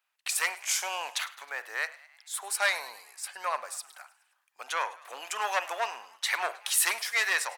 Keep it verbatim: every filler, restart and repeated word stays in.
기생충 작품에 대해 소상히 설명한 바 있습니다. 먼저 봉준호 감독은 제목 기생충에 대해서